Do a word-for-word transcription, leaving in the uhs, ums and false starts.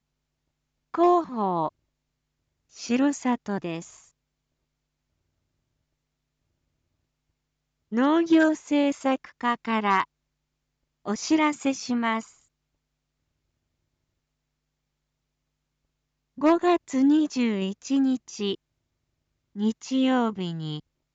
広報、城里です。農業政策課からお知らせします。ごがつにじゅういちにち、日曜日に